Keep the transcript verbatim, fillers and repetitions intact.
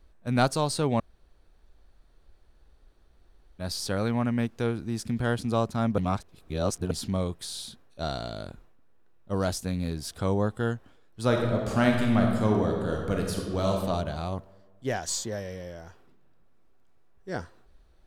And that's also one necessarily want to make those these comparisons all the time, but else that smokes uh, arresting his coworker. There's like a pranking my coworker, but it's well thought out. Yes. Yeah. Yeah. Yeah. Yeah. Yeah.